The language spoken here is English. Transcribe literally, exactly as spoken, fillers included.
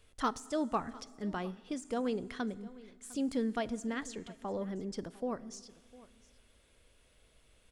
Top still barked, and by his going and coming, seemed to invite his master to follow him into the forest.